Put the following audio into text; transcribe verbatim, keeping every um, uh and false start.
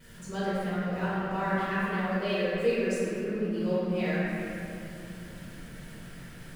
His mother found him out in the barn half an hour later, vigorously grooming the old mare.